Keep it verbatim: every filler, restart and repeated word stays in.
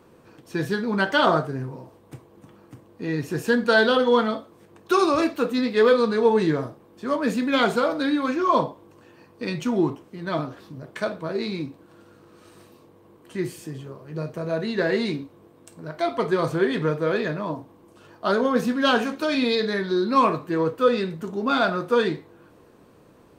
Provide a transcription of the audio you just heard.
Una cava tenés vos. Eh, sesenta de largo, bueno. Todo esto tiene que ver donde vos vivas. Si vos me decís, mirá, ¿sabés dónde vivo yo? En Chubut. Y no, la carpa ahí, qué sé yo, y la tararira ahí. La carpa te vas a vivir, pero todavía no. Ahora vos me decís, mirá, yo estoy en el norte, o estoy en Tucumán, o estoy...